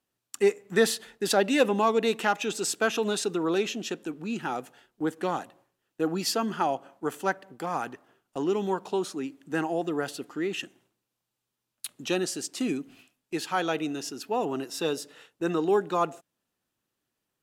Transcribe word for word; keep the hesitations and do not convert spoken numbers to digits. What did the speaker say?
It, this, this idea of Imago Dei captures the specialness of the relationship that we have with God, that we somehow reflect God a little more closely than all the rest of creation. Genesis two is highlighting this as well when it says, then the Lord God